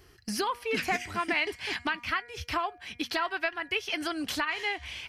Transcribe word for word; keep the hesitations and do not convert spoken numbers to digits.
So viel Temperament, man kann dich kaum, ich glaube, wenn man dich in so eine kleine